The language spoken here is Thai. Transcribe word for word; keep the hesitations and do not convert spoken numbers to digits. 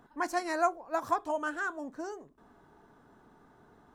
ไม่ใช่ไงแล้วแล้วเขาโทรมาห้าโมงครึ่ง